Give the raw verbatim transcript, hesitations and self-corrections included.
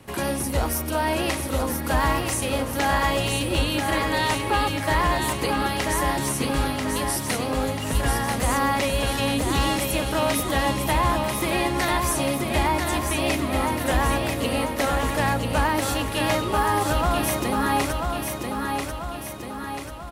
Звезд твоих в руках, все твои игры на показ. Ты моих совсем не стоишь. Горели листья просто так. Ты навсегда теперь мой враг. И только по щеке мороз. Ты моих